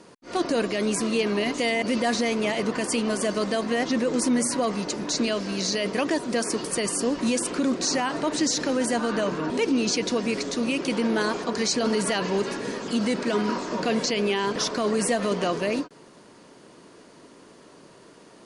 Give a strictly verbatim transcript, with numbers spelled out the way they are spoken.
Po to organizujemy te wydarzenia edukacyjno-zawodowe, żeby uzmysłowić uczniowi, że droga do sukcesu jest krótsza poprzez szkołę zawodową. Pewniej się człowiek czuje, kiedy ma określony zawód i dyplom ukończenia szkoły zawodowej.